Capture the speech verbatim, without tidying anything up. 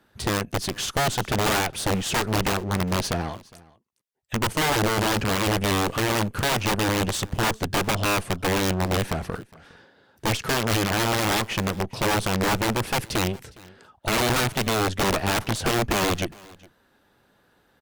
to, it's exclusive to the app, so you certainly don't want to miss out. And before we move on to our interview, I want to encourage everyone to support the Double Haul for Bullying Relief effort. There's currently an online auction that will close on November fifteenth. All you have to do is go to A F T A's homepage at